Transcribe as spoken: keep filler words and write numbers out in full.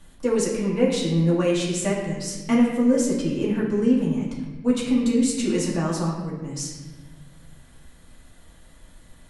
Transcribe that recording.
There was a conviction in the way she said this, and a felicity in her believing it, which conduced to Isabel's awkwardness.